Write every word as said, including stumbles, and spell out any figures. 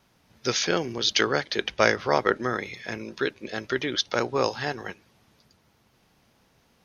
The film was directed by Robert Murray and written and produced by Will Hanrahan.